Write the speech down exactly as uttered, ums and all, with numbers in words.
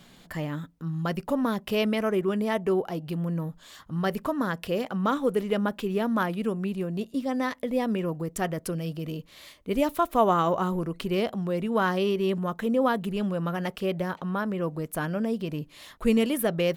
Kaya mathiko make meroreirwo nĩ andũ aingĩ mũno. Mathiko make mahũthĩrire makĩria ma euro mirioni igana rĩa mĩrongo ĩtandatũ na igĩrĩ. Rĩrĩa baba wao ahurũkire mweri wa ĩrĩ mwaka-inĩ wa ngiri ĩmwe magana kenda ma mĩrongo ĩtano na igĩrĩ, Queen Elizabeth